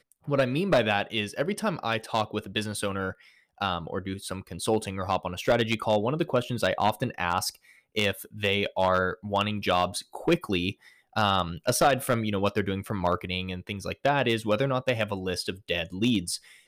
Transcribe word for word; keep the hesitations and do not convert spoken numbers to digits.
What I mean by that is every time I talk with a business owner um, or do some consulting or hop on a strategy call, one of the questions I often ask if they are wanting jobs quickly, um, aside from, you know, what they're doing for marketing and things like that, is whether or not they have a list of dead leads.